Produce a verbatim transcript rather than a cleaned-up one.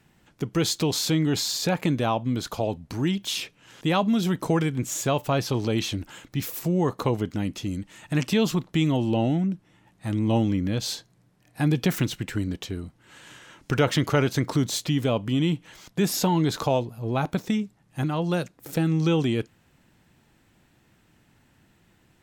The Bristol Singer's second album is called Breach. The album was recorded in self-isolation before covid nineteen, and it deals with being alone and loneliness and the difference between the two. Production credits include Steve Albini. This song is called Lapathy, and I'll let Fen Lilly